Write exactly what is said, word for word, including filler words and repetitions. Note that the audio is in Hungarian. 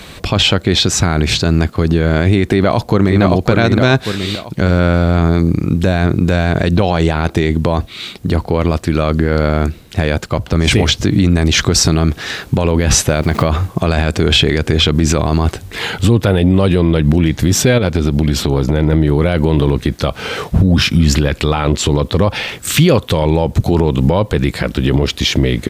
Passak és a szál Istennek, hogy hét éve, akkor még nem operettbe, de, de egy daljátékba gyakorlatilag helyet kaptam, és Szép. Most innen is köszönöm Balog Eszternek a, a lehetőséget és a bizalmat. Zoltán egy nagyon nagy bulit viszel, hát ez a buli szó az nem, nem jó rá, gondolok itt a húsüzlet láncolatra. Fiatalabb korodban, pedig hát ugye most is még